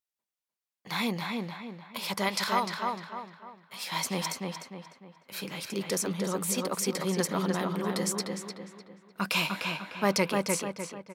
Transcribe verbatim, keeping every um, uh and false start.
Nein, nein, nein. Ich hatte einen Traum. Ich weiß nicht. Vielleicht liegt es am Hydroxidoxydrin, das noch in meinem Blut ist. Okay, weiter geht's.